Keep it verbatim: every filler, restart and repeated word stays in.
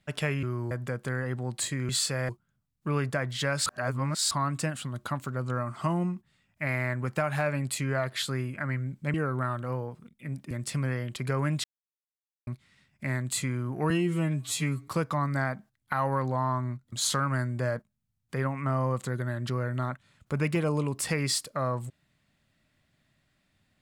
like how you said that they're able to say, really digest content from the comfort of their own home and without having to actually, I mean, maybe you're around, oh, in, intimidating to go into and to, or even to click on that hour long sermon that they don't know if they're going to enjoy it or not, but they get a little taste of